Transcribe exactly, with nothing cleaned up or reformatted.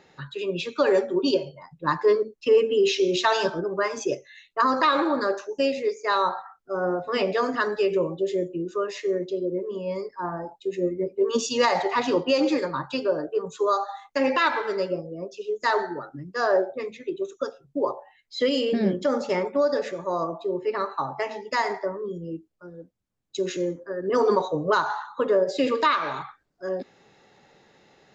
啊，就是你是个人独立演员，对吧？跟 T V B 是商业合同关系。然后大陆呢，除非是像呃冯远征他们这种，就是比如说是这个人民呃就是人人民戏院，就它是有编制的嘛，这个另说。但是大部分的演员，其实在我们的认知里就是个体户。所以你挣钱多的时候就非常好，嗯、但是一旦等你呃就是呃没有那么红了，或者岁数大了，呃